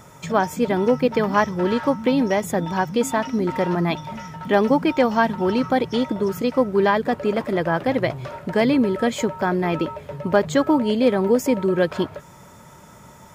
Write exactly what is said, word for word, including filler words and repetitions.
देशवासी रंगों के त्योहार होली को प्रेम व सद्भाव के साथ मिलकर मनाएं। रंगों के त्योहार होली पर एक दूसरे को गुलाल का तिलक लगाकर व गले मिलकर शुभकामनाएं दें। बच्चों को गीले रंगों से दूर रखें।